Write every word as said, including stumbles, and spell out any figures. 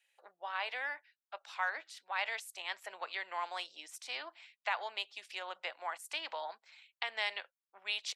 wider apart, wider stance than what you're normally used to. That will make you feel a bit more stable. And then reach